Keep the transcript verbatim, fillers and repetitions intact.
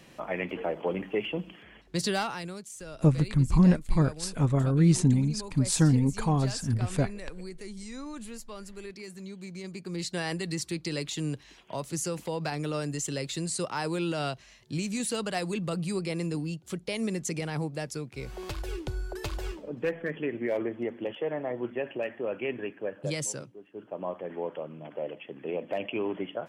identify polling stations. Mister Rao, I know it's uh, of the component parts of our reasonings concerning cause and effect. With a huge responsibility as the new B B M P commissioner and the district election officer for Bangalore in this election. So I will uh, leave you, sir, but I will bug you again in the week for ten minutes again. I hope that's okay. Definitely, it will be always be a pleasure, and I would just like to again request that yes, sir. people should come out and vote on uh, the election day. And thank you, Disha.